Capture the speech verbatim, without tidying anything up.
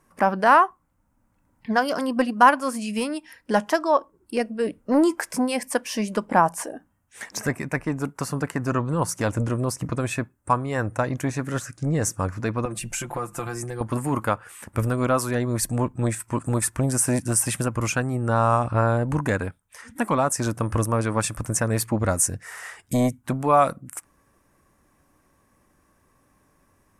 prawda? No i oni byli bardzo zdziwieni, dlaczego jakby nikt nie chce przyjść do pracy. Czy takie, takie, to są takie drobnostki, ale te drobnostki potem się pamięta i czuje się wręcz taki niesmak. Tutaj podam Ci przykład trochę z innego podwórka. Pewnego razu ja i mój, mój, mój wspólnik zostaliśmy zaproszeni na e, burgery. Na kolację, żeby tam porozmawiać o właśnie potencjalnej współpracy. I tu była